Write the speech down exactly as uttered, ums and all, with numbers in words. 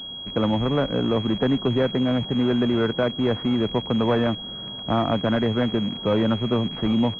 Que a lo mejor la, los británicos ya tengan este nivel de libertad aquí, así después cuando vayan a, a Canarias vean que todavía nosotros seguimos